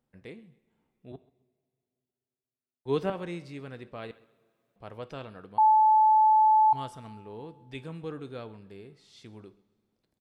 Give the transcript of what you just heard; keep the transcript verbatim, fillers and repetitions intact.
అంటే గోదావరి జీవనది పాయ పర్వతాల నడుమ సింహాసనంలో దిగంబరుడుగా ఉండే శివుడు.